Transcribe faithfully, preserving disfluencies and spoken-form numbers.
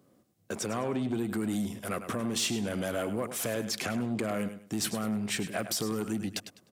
It's an oldie but a goodie, and I promise you, no matter what fads come and go, this one should absolutely be t-